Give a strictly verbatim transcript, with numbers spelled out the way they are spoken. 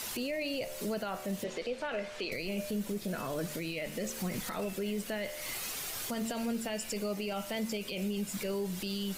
theory with authenticity, it's not a theory, I think we can all agree at this point probably, is that when someone says to go be authentic, it means go be